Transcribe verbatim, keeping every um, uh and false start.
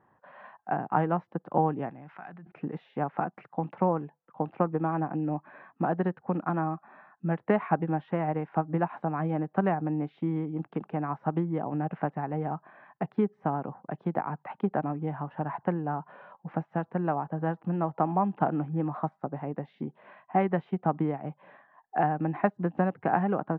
I lost it all، يعني فقدت الأشياء، فقدت الكنترول. الكنترول بمعنى إنه ما قدرت أكون أنا مرتاحة بمشاعري، فبلحظة معينة طلع مني شيء يمكن كان عصبية أو نرفز عليها، أكيد صاروا، أكيد قعدت حكيت أنا وياها وشرحت لها وفسرت لها واعتذرت منها وطمنتها إنه هي ما خاصة بهيدا الشيء، هيدا الشيء طبيعي. منحس بالذنب كأهل وقت